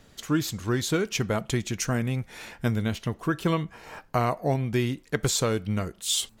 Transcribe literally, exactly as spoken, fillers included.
Recent research about teacher training and the national curriculum are on the episode notes.